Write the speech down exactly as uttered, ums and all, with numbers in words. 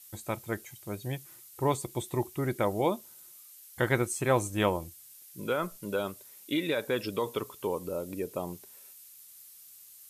Star Trek, черт возьми, просто по структуре того, как этот сериал сделан. Да, да. Или, опять же, Доктор Кто, да, где там